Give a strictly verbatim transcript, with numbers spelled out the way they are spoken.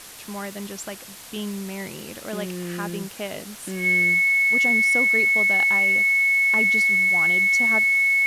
more than just like being married or like mm. having kids, mm. which I'm so grateful that I I just wanted to have